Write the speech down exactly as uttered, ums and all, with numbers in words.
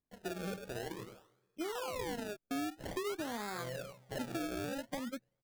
Mentira!